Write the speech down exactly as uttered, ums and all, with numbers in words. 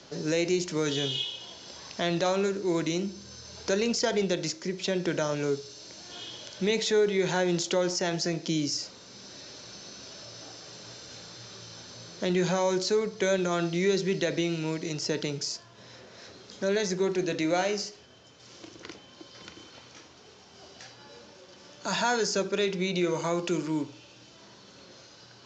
latest version and download Odin. The links are in the description to download. Make sure you have installed Samsung keys. And you have also turned on U S B dubbing mode in settings. Now let's go to the device. I have a separate video how to root.